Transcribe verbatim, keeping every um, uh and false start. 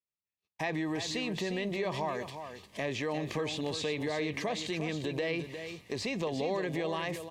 Have you received Him into your heart as your own personal Savior? Are you trusting Him today? Is He the Lord of your life?